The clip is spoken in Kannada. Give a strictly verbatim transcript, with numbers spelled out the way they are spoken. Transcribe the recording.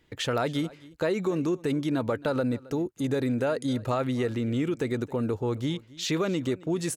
ಯಕ್ಷಳಾಗಿ ಕೈಗೊಂದು ತೆಂಗಿನ ಬಟ್ಟಲನ್ನಿತ್ತು, ಇದರಿಂದ ಈ ಬಾವಿಯಲ್ಲಿ ನೀರು ತೆಗೆದುಕೊಂಡು ಹೋಗಿ ಶಿವನಿಗೆ ಪೂಜಿಸ